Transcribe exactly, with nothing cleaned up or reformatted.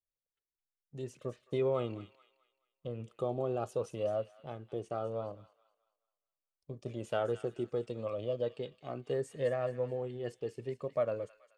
disruptivo en, en cómo la sociedad ha empezado a utilizar ese tipo de tecnología, ya que antes era algo muy específico para las